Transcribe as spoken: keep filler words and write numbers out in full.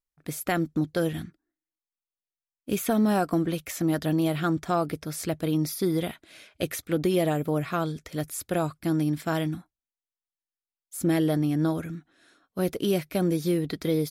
bestämt mot dörren. I samma ögonblick som jag drar ner handtaget och släpper in syre exploderar vår hall till ett sprakande inferno. Smällen är enorm och ett ekande ljud dröjer